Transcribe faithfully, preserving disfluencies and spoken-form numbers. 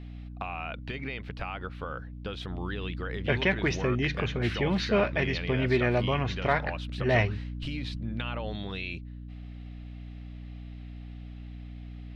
Uh, big name photographer, does some really great. Per chi acquista il disco su iTunes è disponibile la bonus track awesome Lei. So he's not only